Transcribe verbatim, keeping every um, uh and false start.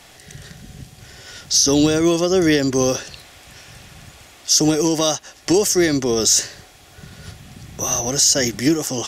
Somewhere over the rainbow. Somewhere over both rainbows. Wow, what a sight, beautiful.